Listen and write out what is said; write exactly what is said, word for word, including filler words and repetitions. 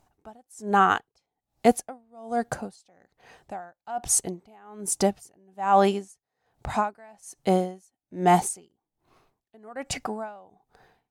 but it's not. It's a roller coaster. There are ups and downs, dips and valleys. Progress is messy. In order to grow,